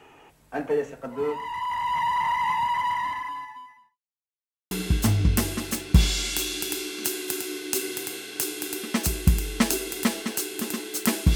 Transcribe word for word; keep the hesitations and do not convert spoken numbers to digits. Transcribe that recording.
أنت يا سي قدور.